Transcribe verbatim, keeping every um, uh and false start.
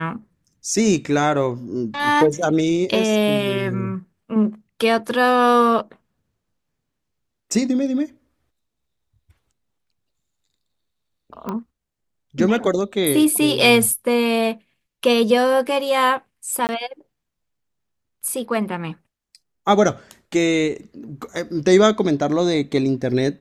¿no? Sí, claro. mm, Ah, Pues a mí, este... em, ¿qué otro? Sí, dime, dime. Oh, Yo me acuerdo sí, que, sí, que- este, que yo quería saber, sí, cuéntame. Ah, bueno, que eh, te iba a comentar lo de que el internet